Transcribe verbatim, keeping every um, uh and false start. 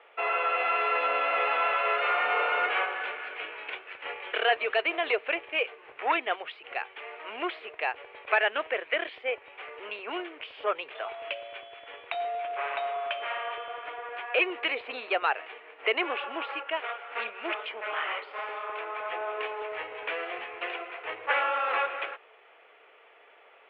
Radio Cadena le ofrece buena música. Música para no perderse ni un sonido. Entre sin llamar. Tenemos música y mucho más.